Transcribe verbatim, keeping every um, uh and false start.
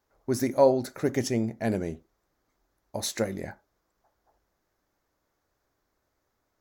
was the old cricketing enemy, Australia.